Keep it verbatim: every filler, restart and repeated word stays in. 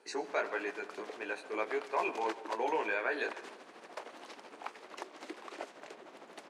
Superpalli tõttu, millest tuleb juttu allpool, on oluline välja